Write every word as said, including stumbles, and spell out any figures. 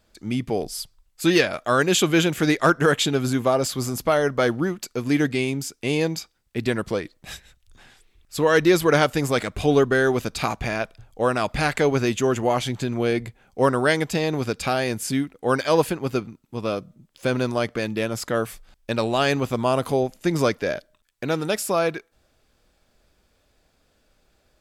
Meeples. So yeah, our initial vision for the art direction of Zoo Vadis was inspired by Root of Leder Games and a dinner plate. So our ideas were to have things like a polar bear with a top hat, or an alpaca with a George Washington wig, or an orangutan with a tie and suit, or an elephant with a with a feminine-like bandana scarf, and a lion with a monocle, things like that. And on the next slide,